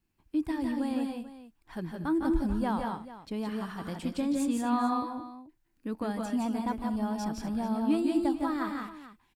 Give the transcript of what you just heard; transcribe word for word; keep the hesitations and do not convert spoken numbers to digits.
遇到一位很棒的朋友，就要好好的去珍惜咯。如果亲爱的大朋友、小朋友愿意的话，